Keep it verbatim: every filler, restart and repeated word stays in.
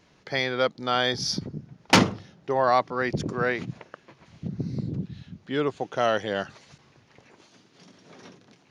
painted up nice. Door operates great. Beautiful car here.